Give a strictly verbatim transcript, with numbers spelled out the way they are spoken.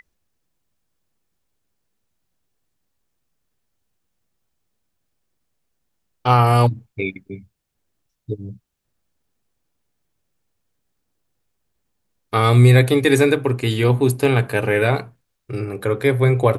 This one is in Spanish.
Ah, ok. Sí. Ah, mira qué interesante porque yo justo en la carrera, mm, creo que fue en cuarto